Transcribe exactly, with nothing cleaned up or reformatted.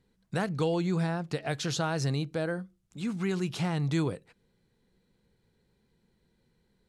That goal you have to exercise and eat better, you really can do it.